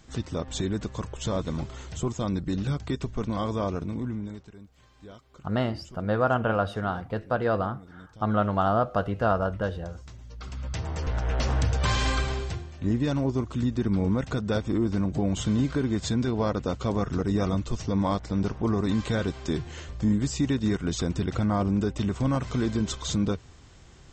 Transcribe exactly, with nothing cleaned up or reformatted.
Hitlap şeýle-de korkuçy adamyň sultanyny belli hakky toplarynyň agzalarynyň ölümine getiren A més, també varen relacionar aquest període amb l'anomenada Petita Edat de Gel. Libyanyň ozurky lideri Muammar Kaddafi özüniň goňşy Niger geçendigi barada kabarlary ýalan toplama atlandyryp olary inkar etdi. Büyübi Siriýede ýerleşen telekanalynda telefon arkaly eden çykyşynda